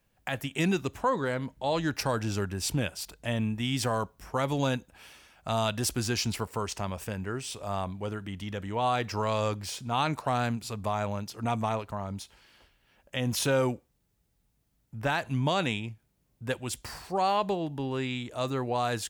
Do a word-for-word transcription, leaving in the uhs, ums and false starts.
At the end of the program, all your charges are dismissed. And these are prevalent uh, dispositions for first-time offenders, um, whether it be D W I, drugs, non-crimes of violence, or non-violent crimes. And so that money that was probably otherwise